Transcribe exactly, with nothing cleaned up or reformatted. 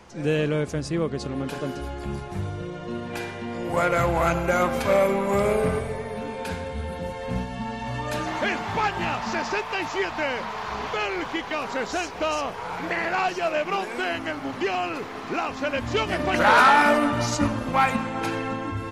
De lo defensivo, que eso es lo más importante. What a wonderful world. España sesenta y siete, Bélgica sesenta, medalla de bronce en el Mundial, la selección española.